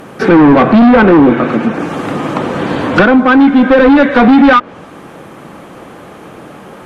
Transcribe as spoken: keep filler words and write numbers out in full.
होगा, पीलिया नहीं होता कभी। गर्म पानी पीते रहिए, कभी भी आप